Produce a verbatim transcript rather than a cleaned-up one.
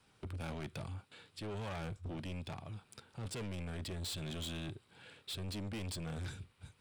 不太会打。结果后来普丁打了，他证明了一件事呢，就是神经病只能